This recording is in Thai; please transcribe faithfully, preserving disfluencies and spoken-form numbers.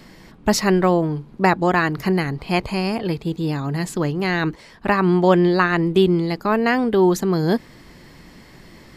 ประชันโรงแบบโบราณขนาดแท้ๆเลยทีเดียวนะสวยงามรำบนลานดินแล้วก็นั่งดูเสมอ